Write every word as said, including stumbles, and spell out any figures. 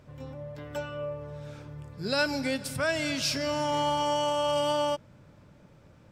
لم قد فيشو